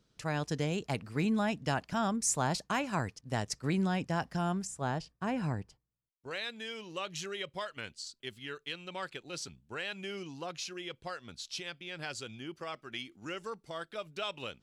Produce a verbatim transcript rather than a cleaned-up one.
Trial today at greenlight.com slash iHeart. That's greenlight.com slash iHeart. Brand new luxury apartments. If you're in the market, listen. Brand new luxury apartments. Champion has a new property, River Park of Dublin.